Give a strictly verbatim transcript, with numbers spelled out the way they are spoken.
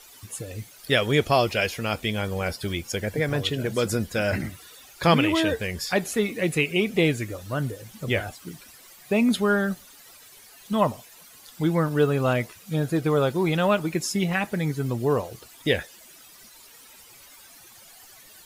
I'd say. Yeah, we apologize for not being on the last two weeks. Like I think I, I mentioned, it wasn't a combination we were, of things. I'd say I'd say eight days ago, Monday of yeah. last week, things were normal. We weren't really like, you know, they were like, oh, you know what? We could see happenings in the world. Yeah.